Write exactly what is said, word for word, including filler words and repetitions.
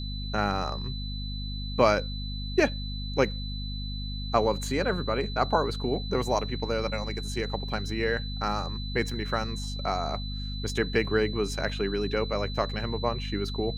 Um, but yeah, like I loved seeing everybody. That part was cool. There was a lot of people there that I only get to see a couple times a year. Um, made some new friends. Uh, Mister Big Rig was actually really dope. I like talking to him a bunch. He was cool.